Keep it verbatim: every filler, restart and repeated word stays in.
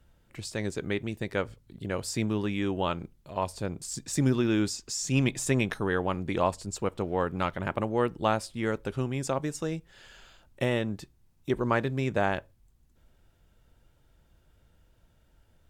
interesting is it made me think of, you know, Simu Liu won Austin, Simu Liu's singing career won the Austin Swift Award, Not Gonna Happen Award last year at the Kumis, obviously. And it reminded me that